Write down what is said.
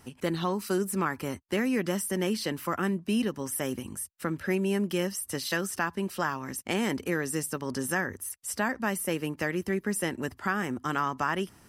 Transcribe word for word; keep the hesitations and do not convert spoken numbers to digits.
than Whole Foods Market. They're your destination for unbeatable savings, from premium gifts to show-stopping flowers and irresistible desserts. Start by saving thirty-three percent with Prime on all body